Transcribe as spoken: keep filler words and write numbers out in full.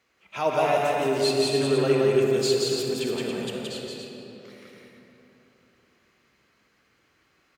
How that is interrelated with this, this material transference.